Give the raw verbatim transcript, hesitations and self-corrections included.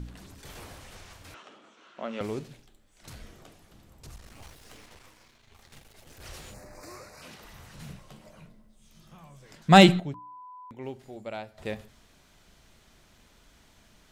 On e lud. Majku glupu, brate.